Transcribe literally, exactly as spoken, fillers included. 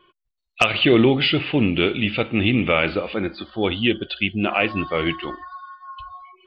Archäologische Funde lieferten Hinweise auf eine zuvor hier betriebene Eisenverhüttung.